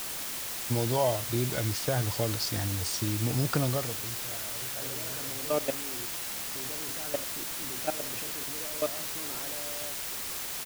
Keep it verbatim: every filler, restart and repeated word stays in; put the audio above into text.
الموضوع بيبقى مش سهل خالص يعني، بس م- ممكن اجرب. انت قريت خلي اي بالك حاجه؟ الموضوع جميل، وده بيساعدك بيساعدك بشكل كبير قوي اصلا على